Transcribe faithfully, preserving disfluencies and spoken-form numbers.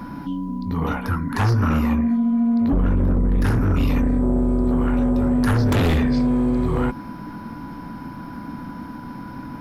Duerme tan bien, duerme tan bien, duerme tan bien, duerme.